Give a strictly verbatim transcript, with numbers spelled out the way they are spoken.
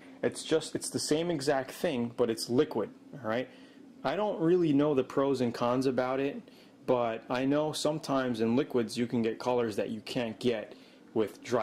It's just, it's the same exact thing, but it's liquid, all right? I don't really know the pros and cons about it, but I know sometimes in liquids you can get colors that you can't get with dry